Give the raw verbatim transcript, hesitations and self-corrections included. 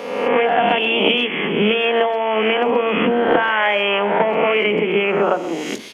questa Parigi meno, meno conosciuta e un po' fuori dai sentieri per tutti.